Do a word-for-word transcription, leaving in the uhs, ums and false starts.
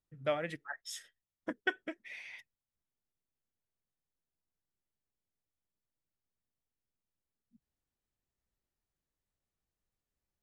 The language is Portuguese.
Da hora demais.